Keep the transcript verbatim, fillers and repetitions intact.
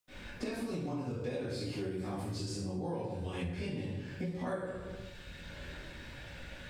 Definitely one of the better security conferences in the world, in my opinion, in part